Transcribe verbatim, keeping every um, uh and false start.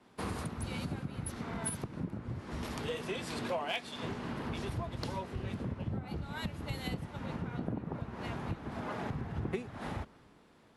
Yeah, you gotta be in the car. It's his car, actually. He just fucking drove from me. Right, no, I understand that. It's public policy. He